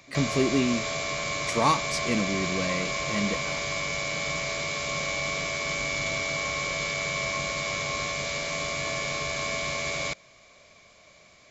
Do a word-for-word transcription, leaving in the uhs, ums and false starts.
completely dropped in a weird way. And